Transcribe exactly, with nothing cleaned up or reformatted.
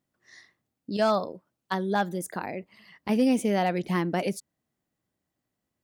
Yo, I love this card. I think I say that every time, but it's